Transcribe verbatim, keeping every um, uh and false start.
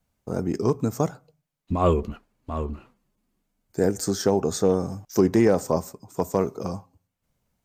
Og er vi åbne for det? Meget åbne, meget åbne. Det er altid sjovt at så få idéer fra, fra folk og